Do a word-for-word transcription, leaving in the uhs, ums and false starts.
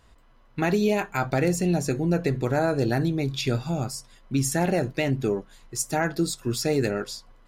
Maria aparece en la segunda temporada del anime Zi-O House Bizarre Adventure: Stardust Crusaders.